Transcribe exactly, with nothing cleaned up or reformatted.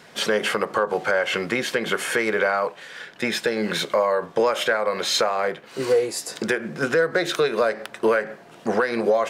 Snakes from the Purple Passion. These things are faded out. These things are blushed out on the side. Erased. They're, they're basically like like rain washed